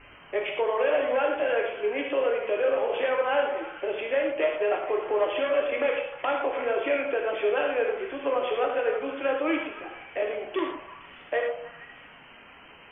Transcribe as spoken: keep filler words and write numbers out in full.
ex coronel ayudante del exministro del Interior José Abraham, presidente de las corporaciones CIMEX, Banco Financiero Internacional y del Instituto Nacional de la Industria Turística, el INTUR.